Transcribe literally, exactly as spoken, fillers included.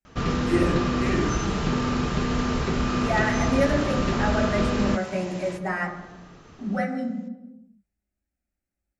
Yeah, and the other thing I want to mention one more thing is that when we